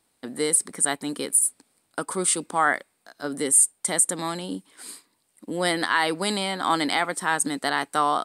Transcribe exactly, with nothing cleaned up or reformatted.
of this because I think it's a crucial part of this testimony. When I went in on an advertisement that I thought